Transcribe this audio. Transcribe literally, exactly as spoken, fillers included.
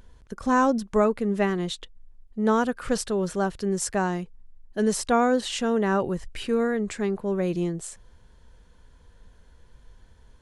The clouds broke and vanished. Not a crystal was left in the sky, and the stars shone out with pure and tranquil radiance.